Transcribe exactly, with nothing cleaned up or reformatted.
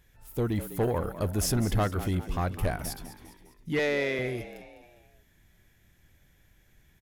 thirty-four of the Cinematography Podcast. Yay!